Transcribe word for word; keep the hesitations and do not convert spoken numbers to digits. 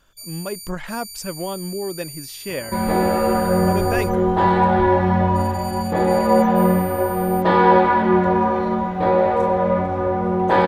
might perhaps have won more than his share, but a banker.